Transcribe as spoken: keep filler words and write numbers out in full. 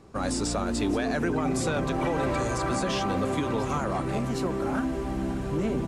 society where everyone served according to his position in the feudal hierarchy.